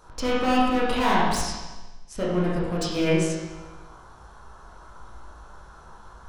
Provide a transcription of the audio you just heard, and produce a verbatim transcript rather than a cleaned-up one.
Take off your caps, said one of the courtiers.